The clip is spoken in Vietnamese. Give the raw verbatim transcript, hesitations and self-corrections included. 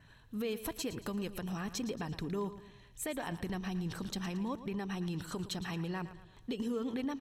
về phát triển công nghiệp văn hóa trên địa bàn thủ đô giai đoạn từ năm hai nghìn không trăm hai mươi mốt đến năm hai nghìn không trăm hai mươi lăm, định hướng đến năm